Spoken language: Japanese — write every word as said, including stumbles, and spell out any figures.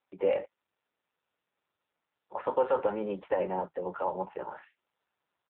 いて、そこちょっと見に行きたいなって僕は思ってます。